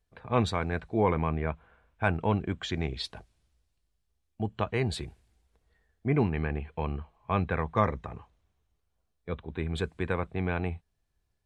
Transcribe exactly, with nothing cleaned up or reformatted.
ansainneet kuoleman ja hän on yksi niistä. Mutta ensin, minun nimeni on Antero Kartano. Jotkut ihmiset pitävät nimeäni